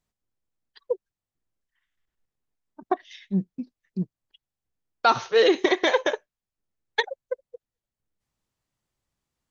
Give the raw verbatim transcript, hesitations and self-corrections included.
Parfait.